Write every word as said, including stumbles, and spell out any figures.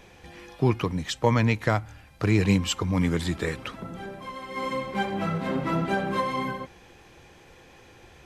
kulturnih spomenika pri Rimskom univerzitetu.